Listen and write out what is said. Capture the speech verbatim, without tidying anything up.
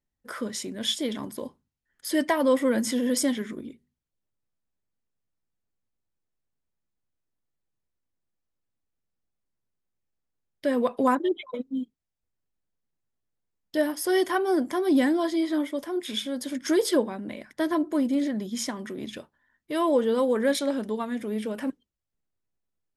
可行的事情上做，所以大多数人其实是现实主义。对，完完美主义。对啊，所以他们他们严格意义上说，他们只是就是追求完美啊，但他们不一定是理想主义者。因为我觉得我认识了很多完美主义者，他们